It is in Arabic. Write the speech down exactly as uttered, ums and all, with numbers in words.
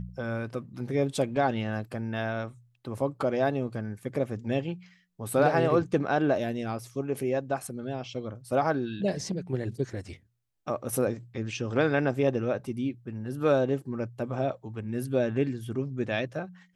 آه طب انت كده بتشجعني. انا كان آه، كنت بفكر يعني، وكان الفكره في دماغي، لا وصراحه انا يا ريت. قلت مقلق يعني، العصفور اللي في اليد ده احسن من مية على الشجره صراحه. ال... لا سيبك من الفكره دي. آه، أصل الشغلانه اللي انا فيها دلوقتي دي بالنسبه لمرتبها وبالنسبه للظروف بتاعتها